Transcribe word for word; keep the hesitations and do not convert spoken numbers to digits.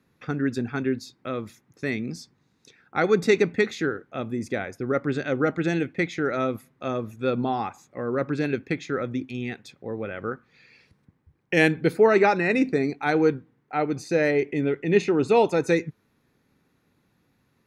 hundreds and hundreds of things, I would take a picture of these guys, the represent a representative picture of, of the moth or a representative picture of the ant or whatever. And before I got into anything, I would, I would say in the initial results, I'd say,